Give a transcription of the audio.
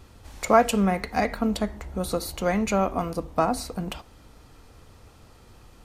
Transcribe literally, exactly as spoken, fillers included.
Try to make eye contact with a stranger on the bus and